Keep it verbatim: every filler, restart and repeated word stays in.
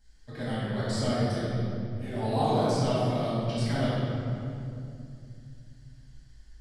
looking on your website and, you know, a lot of that stuff, um, just kind of